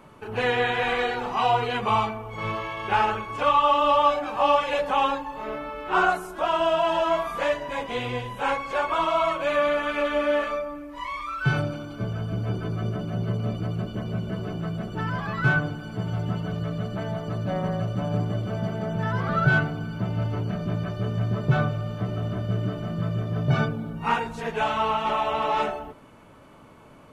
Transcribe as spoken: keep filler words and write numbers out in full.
دلهای ما در جانهایتان از تو زندگی زد جماله. هرچه در